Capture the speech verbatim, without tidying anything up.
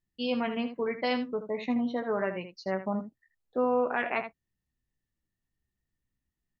কি মানে full time profession হিসেবে ওরা দেখছে এখন। তো আর